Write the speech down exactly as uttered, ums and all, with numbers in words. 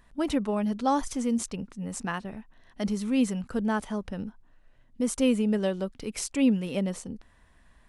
Winterbourne had lost his instinct in this matter, and his reason could not help him. Miss Daisy Miller looked extremely innocent.